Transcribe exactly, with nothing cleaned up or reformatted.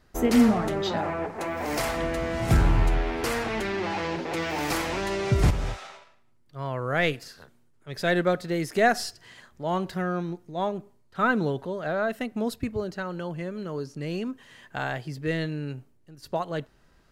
City Morning Show. All right. I'm excited about today's guest. Long-term, long-time local. I think most people in town know him, know his name. Uh, he's been in the spotlight